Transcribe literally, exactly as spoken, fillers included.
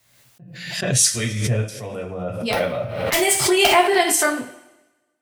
squeezing tenants for all their worth yeah. forever. And there's clear evidence from